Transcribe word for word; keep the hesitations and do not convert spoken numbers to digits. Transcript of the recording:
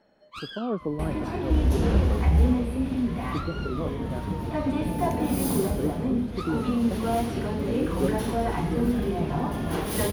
As far as the light is concerned,